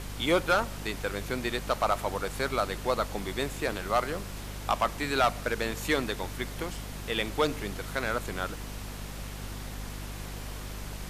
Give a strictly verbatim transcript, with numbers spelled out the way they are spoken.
y otra de intervención directa para favorecer la adecuada convivencia en el barrio a partir de la prevención de conflictos, el encuentro intergeneracional